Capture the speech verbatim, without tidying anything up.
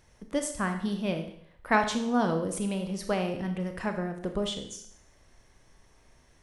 But this time he hid, crouching low as he made his way under the cover of the bushes.